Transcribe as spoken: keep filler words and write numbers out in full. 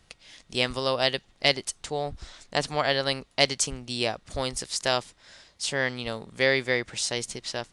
the envelope edit, edit tool. That's more editing editing the uh, points of stuff, certain, you know, very very precise type stuff.